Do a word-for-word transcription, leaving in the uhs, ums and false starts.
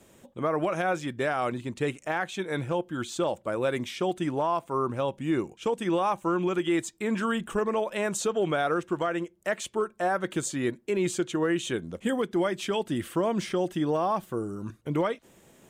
No matter what has you down, you can take action and help yourself by letting Schulte Law Firm help you. Schulte Law Firm litigates injury, criminal, and civil matters, providing expert advocacy in any situation. Here with Dwight Schulte from Schulte Law Firm. And Dwight?